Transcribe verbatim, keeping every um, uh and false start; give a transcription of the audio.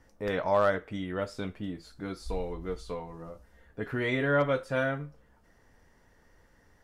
Hey, R I P, rest in peace. Good soul, good soul, bro. The creator of Atem,